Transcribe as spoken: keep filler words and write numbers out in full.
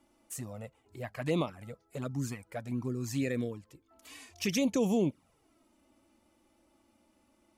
E accade Mario e la busecca ad ingolosire molti. C'è gente ovunque